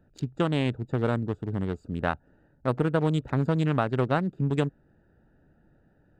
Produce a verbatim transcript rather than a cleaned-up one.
직전에 도착을 한 것으로 전해졌습니다. 어, 그러다 보니 당선인을 맞으러 간 김부겸